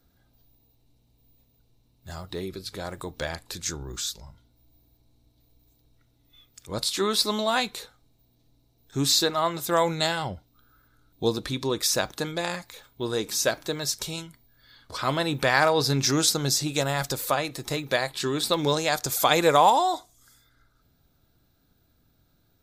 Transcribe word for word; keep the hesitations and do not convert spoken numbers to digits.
Now David's got to go back to Jerusalem. What's Jerusalem like? Who's sitting on the throne now? Will the people accept him back? Will they accept him as king? How many battles in Jerusalem is he going to have to fight to take back Jerusalem? Will he have to fight at all?